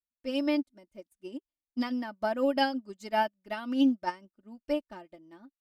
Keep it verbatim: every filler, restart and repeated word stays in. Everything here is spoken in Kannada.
ಪೇಮೆಂಟ್ ಮೆಥಡ್ಸ್‌ಗೆ ನನ್ನ ಬರೋಡಾ ಗುಜರಾತ್ ಗ್ರಾಮೀಣ್ ಬ್ಯಾಂಕ್ ರೂಪೇ ಕಾರ್ಡ್ ಅನ್ನ